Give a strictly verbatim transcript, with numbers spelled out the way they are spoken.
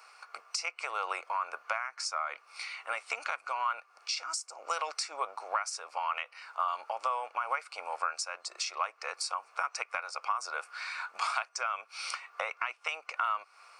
particularly on the backside. And I think I've gone just a little too aggressive on it, um, although my wife came over and said she liked it, so I'll take that as a positive. But um, I think um,